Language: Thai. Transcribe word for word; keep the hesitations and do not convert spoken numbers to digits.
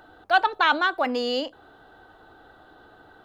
ก็ต้องตามมากกว่านี้